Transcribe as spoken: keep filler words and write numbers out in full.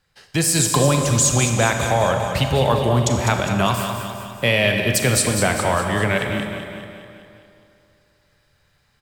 This is going to swing back hard. People are going to have enough, and it's going to swing back hard. You're going to...